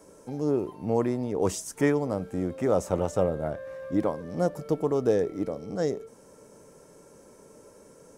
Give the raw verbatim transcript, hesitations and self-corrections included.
全部森に押し付けようなんていう気はさらさらない。いろんなところでいろんな